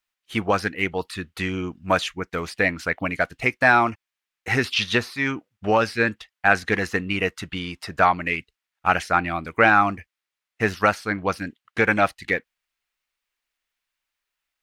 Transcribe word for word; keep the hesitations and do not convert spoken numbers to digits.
he wasn't able to do much with those things. Like when he got the takedown, his jiu-jitsu wasn't as good as it needed to be to dominate Adesanya on the ground. His wrestling wasn't good enough to get